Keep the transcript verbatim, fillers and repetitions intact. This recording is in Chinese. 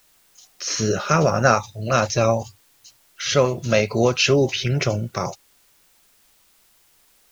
此哈瓦那红辣椒受美国植物品种保